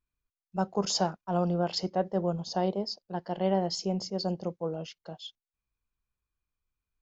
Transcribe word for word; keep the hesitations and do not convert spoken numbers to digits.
Va cursar a la Universitat de Buenos Aires la carrera de Ciències Antropològiques.